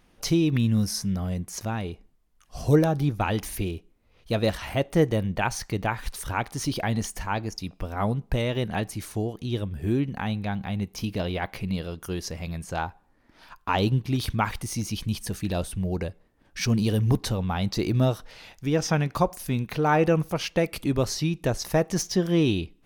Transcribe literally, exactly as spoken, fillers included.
T neunundneunzig. Holla die Waldfee. Ja, wer hätte denn das gedacht, fragte sich eines Tages die Braunbärin, als sie vor ihrem Höhleneingang eine Tigerjacke in ihrer Größe hängen sah. Eigentlich machte sie sich nicht so viel aus Mode. Schon ihre Mutter meinte immer, wer seinen Kopf in Kleidern versteckt, übersieht das fetteste Reh.